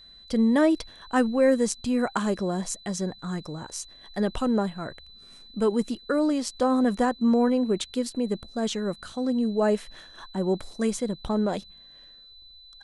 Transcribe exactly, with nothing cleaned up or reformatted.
Tonight I wear this dear eyeglass as an eyeglass, and upon my heart. But with the earliest dawn of that morning which gives me the pleasure of calling you wife, I will place it upon my